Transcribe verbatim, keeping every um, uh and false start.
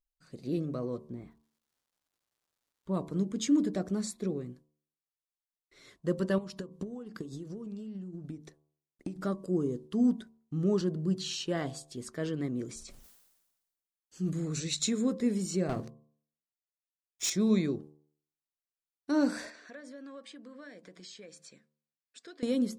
Хрень болотная. Папа, ну почему ты так настроен? Да потому что Полька его не любит. И какое тут может быть счастье, скажи на милость. Боже, с чего ты взял? Чую. Ах, разве оно вообще бывает, это счастье? Что-то я не